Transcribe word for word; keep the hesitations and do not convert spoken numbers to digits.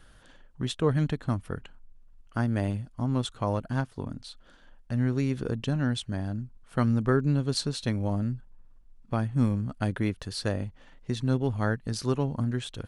Restore him to comfort, I may almost call it affluence, and relieve a generous man from the burden of assisting one by whom, I grieve to say, his noble heart is little understood.